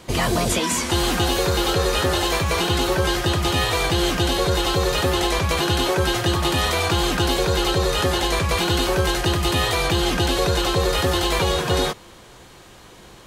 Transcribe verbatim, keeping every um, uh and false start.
Got my taste.